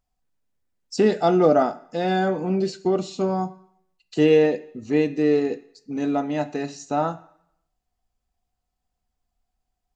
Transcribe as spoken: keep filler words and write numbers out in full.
Sì, allora, è un discorso che vede nella mia testa